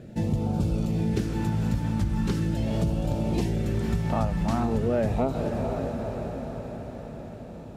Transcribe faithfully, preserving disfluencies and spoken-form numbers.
About a mile away, huh?